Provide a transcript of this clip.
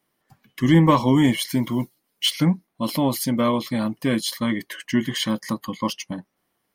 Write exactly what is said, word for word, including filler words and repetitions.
Төрийн ба хувийн хвшлийн түүнчлэн олон улсын байгууллагын хамтын ажиллагааг идэвхжүүлэх шаардлага тулгарч байна.